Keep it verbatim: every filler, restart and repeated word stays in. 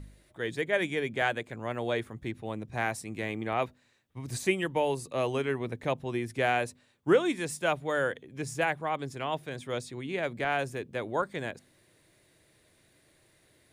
Grades. They got to get a guy that can run away from people in the passing game. You know, I've the Senior Bowl's uh, littered with a couple of these guys. Really just stuff where this Zach Robinson offense, Rusty, where you have guys that, that work in that